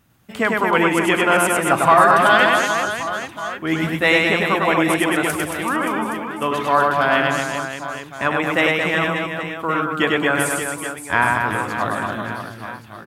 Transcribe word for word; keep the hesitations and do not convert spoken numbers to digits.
Him for what he's given us in the hard times. We thank him for what he's given us through those hard times. And we thank him for giving us after those hard times.